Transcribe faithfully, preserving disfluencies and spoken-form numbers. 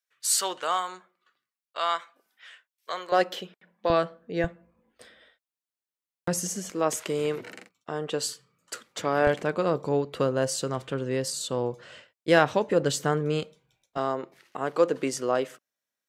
So dumb. Uh, unlucky. But yeah. Guys, this is the last game. I'm just too tired. I gotta go to a lesson after this. So yeah, I hope you understand me. Um, I got a busy life.